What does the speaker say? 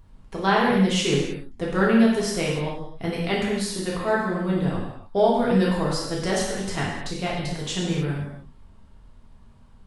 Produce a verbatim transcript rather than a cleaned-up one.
The ladder in the chute, the burning of the stable, and the entrance through the cardroom window, all were in the course of a desperate attempt to get into the chimney room.